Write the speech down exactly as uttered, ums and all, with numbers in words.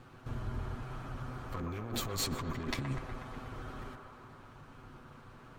but never trust him completely.